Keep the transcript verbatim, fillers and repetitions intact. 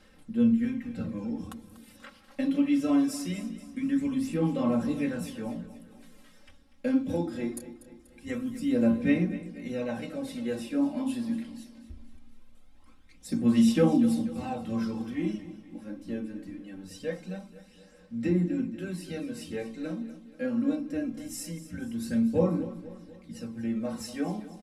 d'un Dieu tout amour, introduisant ainsi une évolution dans la révélation, un progrès qui aboutit à la paix et à la réconciliation en Jésus-Christ. Ces positions ne sont pas d'aujourd'hui, au vingtième, vingt et unième siècle. Dès le deuxième siècle, un lointain disciple de saint Paul, qui s'appelait Marcion,